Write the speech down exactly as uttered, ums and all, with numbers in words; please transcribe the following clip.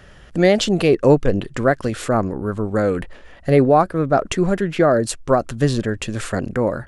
The mansion gate opened directly from River Road, and a walk of about two hundred yards brought the visitor to the front door.